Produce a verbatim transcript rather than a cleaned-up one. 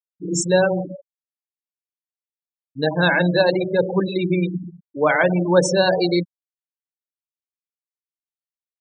الإسلام نهى عن ذلك كله وعن الوسائل